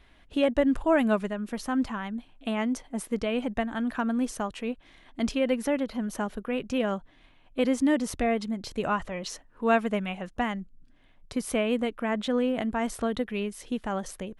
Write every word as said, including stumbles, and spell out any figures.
He had been poring over them for some time, and, as the day had been uncommonly sultry, and he had exerted himself a great deal, it is no disparagement to the authors, whoever they may have been, to say that gradually and by slow degrees he fell asleep.